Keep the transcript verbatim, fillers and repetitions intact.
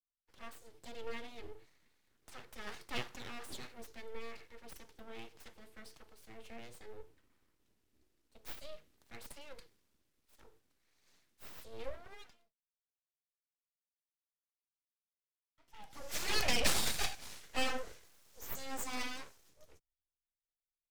possibly getting ready and talked to Doctor Oster, who's been there every step of the way except for the first couple surgeries, and get to see firsthand. So, see you in the morning. Okay, um, this is, uh,